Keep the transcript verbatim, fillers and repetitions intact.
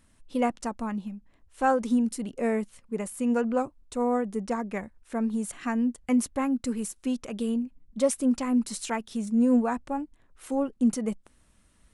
He leapt upon him, felled him to the earth with a single blow, tore the dagger from his hand, and sprang to his feet again, just in time to strike his new weapon full into the